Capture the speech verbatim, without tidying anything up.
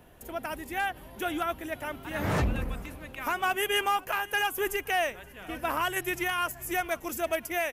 तो बता दीजिए जो युवाओं के लिए काम किए हैं। पच्चीस में क्या हम अभी भी मौका है तेजस्वी जी के कि बहाली दीजिए, सीएम के कुर्सी बैठिए।